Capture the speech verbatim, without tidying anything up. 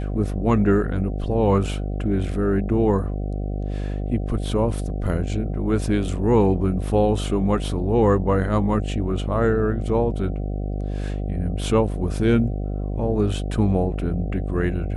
with wonder and applause to his very door. He puts off the pageant with his robe and falls so much the lower by how much he was higher exalted. In himself within, all is tumult and degraded.